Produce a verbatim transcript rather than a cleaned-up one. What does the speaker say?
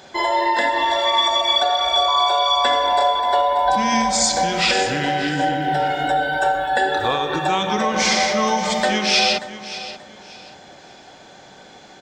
Ты спеши, когда грущу в тиши.